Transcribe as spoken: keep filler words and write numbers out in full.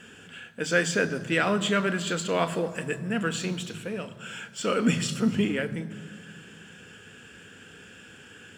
As I said, the theology of it is just awful, and it never seems to fail. So at least for me, I think